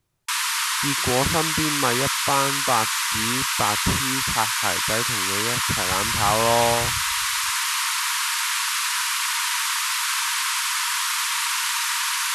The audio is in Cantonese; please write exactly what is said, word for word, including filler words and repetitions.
結果身邊咪一班白紙白痴擦鞋仔同你一齊攬炒囉。